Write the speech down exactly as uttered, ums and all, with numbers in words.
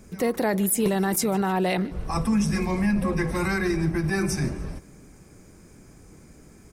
de tradițiile naționale. Atunci, din momentul declarării independenței,